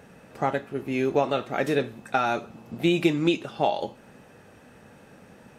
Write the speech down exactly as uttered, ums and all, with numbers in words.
product review. Well, not a product. I did a uh, vegan meat haul.